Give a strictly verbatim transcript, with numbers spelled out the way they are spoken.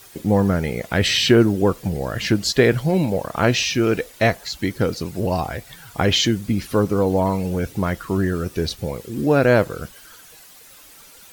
more money. I should work more. I should stay at home more. I should X because of Y. I should be further along with my career at this point. Whatever.